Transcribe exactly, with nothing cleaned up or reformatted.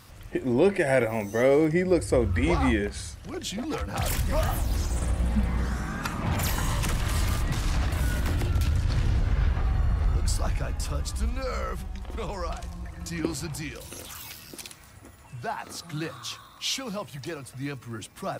Look at him, bro. He looks so devious. Wow. Where'd you learn how to do that? Looks like I touched a nerve. All right, deal's a deal. That's Glitch. She'll help you get onto the Emperor's private